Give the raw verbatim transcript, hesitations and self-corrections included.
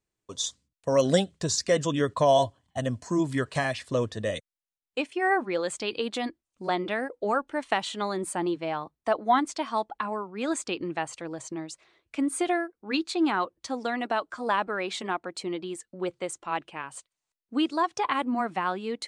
for a link to schedule your call and improve your cash flow today. If you're a real estate agent, lender, or professional in Sunnyvale that wants to help our real estate investor listeners, consider reaching out to learn about collaboration opportunities with this podcast. We'd love to add more value to